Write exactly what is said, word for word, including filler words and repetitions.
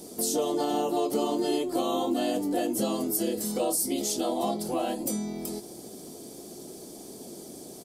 Trzona w ogony komet pędzących w kosmiczną otchłań.